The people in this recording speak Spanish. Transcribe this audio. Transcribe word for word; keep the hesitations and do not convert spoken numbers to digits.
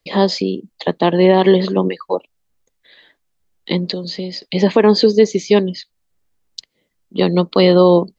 hijas y tratar de darles lo mejor. Entonces, esas fueron sus decisiones. Yo no puedo